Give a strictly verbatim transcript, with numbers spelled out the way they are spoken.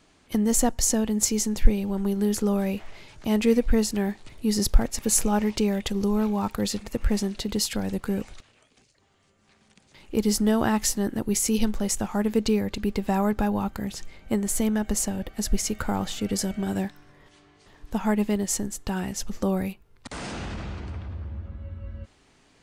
In this episode in Season three, when we lose Lori, Andrew the prisoner uses parts of a slaughtered deer to lure walkers into the prison to destroy the group. It is no accident that we see him place the heart of a deer to be devoured by walkers in the same episode as we see Carl shoot his own mother. The heart of innocence dies with Lori.